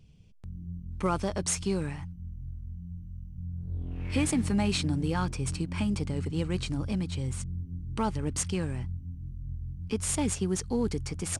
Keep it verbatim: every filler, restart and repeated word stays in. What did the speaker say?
Brother Obscura. Here's information on the artist who painted over the original images, Brother Obscura. It says he was ordered to discard